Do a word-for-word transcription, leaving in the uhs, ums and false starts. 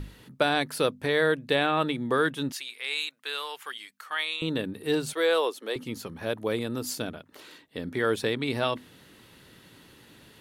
backs a pared-down emergency aid bill for Ukraine, and Israel is making some headway in the Senate. N P R's Amy Held.